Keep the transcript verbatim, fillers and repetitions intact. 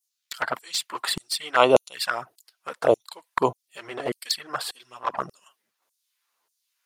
aga Facebook sind siin aidata ei saa. Võta end kokku ja mine ikka silmast silma vabandama.